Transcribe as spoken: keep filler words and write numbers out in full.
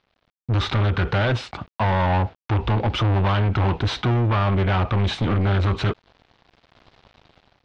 dostanete test a po tom absolvování toho testu vám vydá ta místní organizace